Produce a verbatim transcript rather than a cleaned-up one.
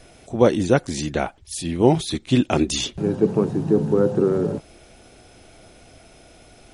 Kouba Isaac Zida. Suivons ce qu'il en dit. J'ai été consulté pour être